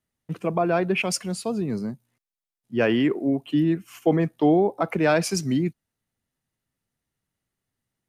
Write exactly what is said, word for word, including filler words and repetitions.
que trabalhar e deixar as crianças sozinhas, né? E aí o que fomentou a criar esses mitos.